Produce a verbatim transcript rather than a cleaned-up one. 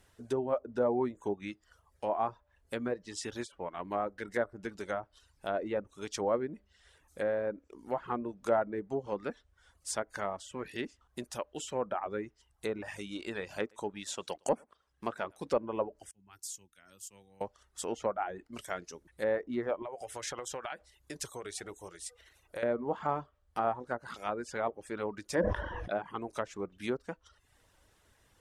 daawooyinkoogii oo ah emergency response ama gargaarka degdega ah ayaan kaga jawaabin waxaanu gaarnay Buuhoodle saka suuxi inta u soo dhacday ee la hayay inay hayd koob iyo soddon qof markaan ku darno laba qof oo maanta soo gaar soo soo soo dhacay markaan joogno ee iyo laba qof oo shalay soo dhacay inta ka horeysay ka horeysay ee waxa halka ka qaaday sagaal qof inay u dhinteen xanuunka shuban biyoodka